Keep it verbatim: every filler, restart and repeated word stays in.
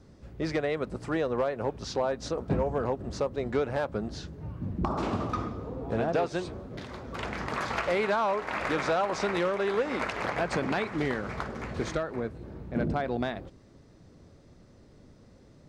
He's going to aim at the three on the right and hope to slide something over and hoping something good happens. And that it doesn't. Is... Eight out gives Allison the early lead. That's a nightmare to start with in a title match.